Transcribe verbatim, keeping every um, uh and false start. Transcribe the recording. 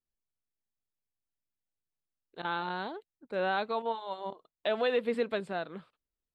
Ah, te da como... Es muy difícil pensarlo.